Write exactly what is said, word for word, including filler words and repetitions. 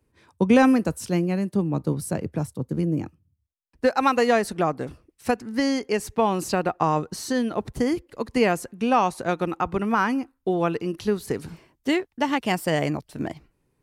Och glöm inte att slänga din tomma dosa i plaståtervinningen. Du, Amanda, jag är så glad du. För att vi är sponsrade av Synoptik och deras glasögonabonnemang All Inclusive. Du, det här kan jag säga är något för mig.